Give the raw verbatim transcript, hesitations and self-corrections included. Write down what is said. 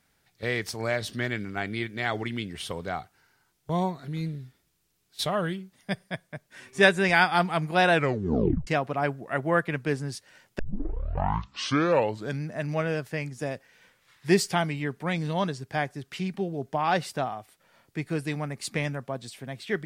Hey, it's the last minute and I need it now. What do you mean you're sold out? Well, I mean, sorry. See, that's the thing. I, I'm I'm glad I don't retail, but I, I work in a business that sales. And, and one of the things that this time of year brings on is the fact that people will buy stuff because they want to expand their budgets for next year.